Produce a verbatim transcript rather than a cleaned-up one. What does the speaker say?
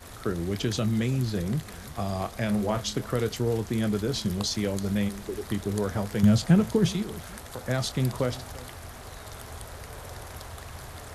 crew, which is amazing. Uh, and watch the credits roll at the end of this, and you'll see all the names of the people who are helping us, and of course you for asking questions.